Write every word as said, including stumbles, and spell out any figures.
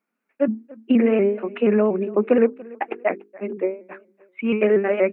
Y le dijo que lo único que le pedía si él había